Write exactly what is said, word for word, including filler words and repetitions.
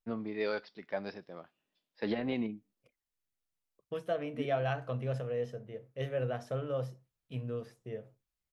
un video explicando ese tema. O sea, ya ni, ni... Justamente iba a hablar contigo sobre eso, tío. Es verdad, son los hindús, tío.